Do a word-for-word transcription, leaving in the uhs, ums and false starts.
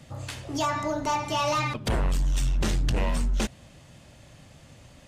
Ya puntate a la...